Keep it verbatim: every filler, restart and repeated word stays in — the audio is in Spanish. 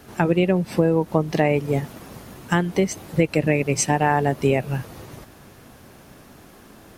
abrieron fuego contra ella, antes de que regresara a la Tierra.